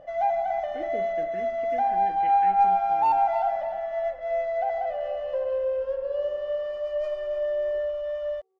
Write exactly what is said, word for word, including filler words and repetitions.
This is the best chicken cutlet that I can find.